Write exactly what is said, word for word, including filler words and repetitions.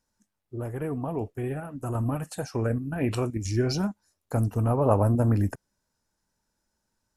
La greu melopea de la marxa solemne i religiosa que entonava la banda militar.